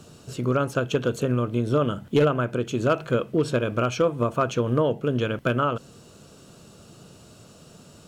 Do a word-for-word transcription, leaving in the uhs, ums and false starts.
siguranța cetățenilor din zonă. El a mai precizat că U S R Brașov va face o nouă plângere penală